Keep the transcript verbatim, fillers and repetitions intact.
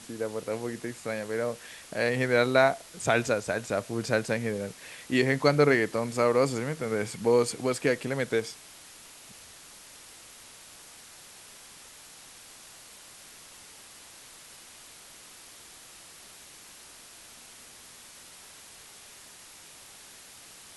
Sí, la portada un poquito extraña, pero eh, en general la salsa, salsa, full salsa en general. Y de vez en cuando reggaetón sabroso, ¿sí me entendés? ¿Vos, vos qué, aquí le metes?